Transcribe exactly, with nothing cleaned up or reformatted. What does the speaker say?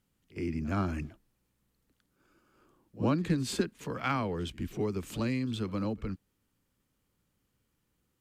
eighty-nine. One can sit for hours before the flames of an open